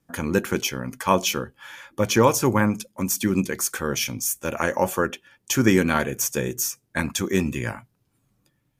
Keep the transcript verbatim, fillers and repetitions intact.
American literature and culture, but she also went on student excursions that I offered to the United States and to India.